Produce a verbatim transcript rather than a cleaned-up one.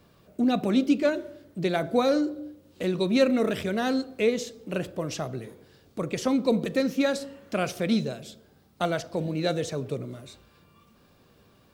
Una política de la cual el gobierno regional es responsable, porque son competencias transferidas a las comunidades autónomas.